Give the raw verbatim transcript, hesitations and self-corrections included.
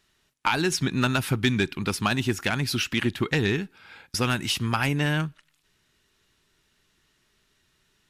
alles miteinander verbindet. Und das meine ich jetzt gar nicht so spirituell, sondern ich meine